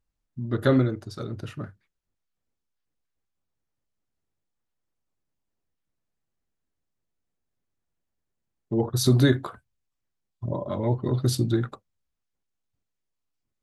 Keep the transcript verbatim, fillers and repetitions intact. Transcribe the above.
بكمل انت، اسأل انت شوية. أبو بكر الصديق. أبو بكر الصديق.